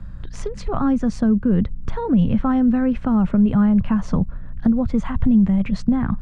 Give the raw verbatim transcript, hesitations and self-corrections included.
Since your eyes are so good, tell me if I am very far from the Iron Castle, and what is happening there just now.